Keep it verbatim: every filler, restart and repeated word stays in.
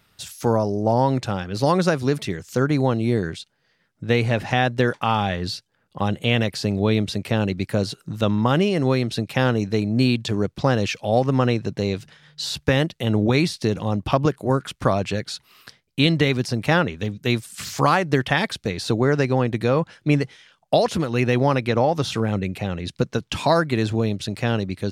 for a long time, as long as I've lived here, thirty-one years, they have had their eyes on annexing Williamson County because the money in Williamson County they need to replenish all the money that they have spent and wasted on public works projects in Davidson County. They've, they've fried their tax base. So where are they going to go? I mean, ultimately, they want to get all the surrounding counties, but the target is Williamson County because